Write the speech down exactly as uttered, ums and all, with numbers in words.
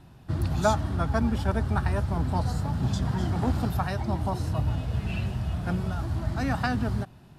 لا، ده كان بيشاركنا حياتنا الخاصة، مش بيدخل في حياتنا الخاصة، كان أي حاجة